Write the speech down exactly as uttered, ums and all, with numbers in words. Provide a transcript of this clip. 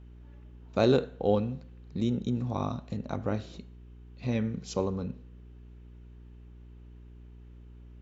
Violet Oon, Linn in Hua and Abraham Solomon